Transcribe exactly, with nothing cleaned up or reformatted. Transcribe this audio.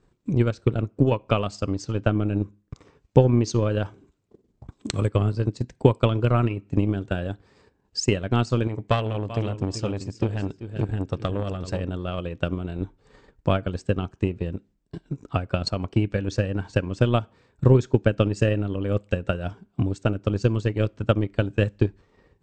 Jyväskylän Kuokkalassa, missä oli tämmöinen pommisuoja, olikohan se nyt sitten Kuokkalan graniitti nimeltään, ja siellä kanssa oli niinku palloilutilat, missä oli sitten yhden, yhden tota luolan seinällä oli tämmöinen paikallisten aktiivien aikaansaama kiipeilyseinä. Semmoisella ruiskubetoniseinällä oli otteita, ja muistan, että oli semmoisiakin otteita, mitkä oli tehty